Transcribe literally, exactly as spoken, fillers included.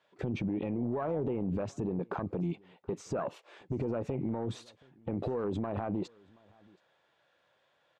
contribute, and why are they invested in the company itself? Because I think most employers might have these